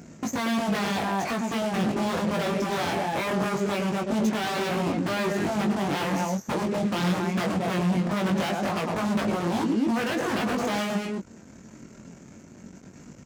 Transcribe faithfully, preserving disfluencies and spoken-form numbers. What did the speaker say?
saying that testing might be a good idea, all those things that we try and there's something else that we can find that we can kind of adjust to help them that we need. But there's some other saying